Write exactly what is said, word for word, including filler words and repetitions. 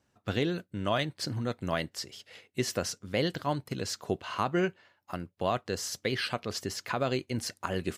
April neunzehnhundertneunzig ist das Weltraumteleskop Hubble an Bord des Space Shuttles Discovery ins All geflogen.